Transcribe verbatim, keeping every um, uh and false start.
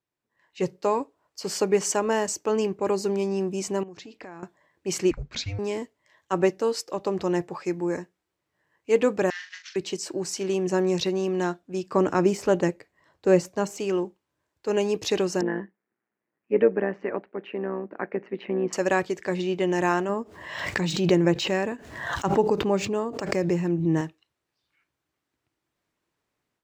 Že to, co sobě samé s plným porozuměním významu říká, myslí upřímně a bytost o tomto nepochybuje. Je dobré cvičit s úsilím zaměřeným na výkon a výsledek, to jest na sílu. To není přirozené. Je dobré si odpočinout a ke cvičení se vrátit každý den ráno, každý den večer a pokud možno také během dne.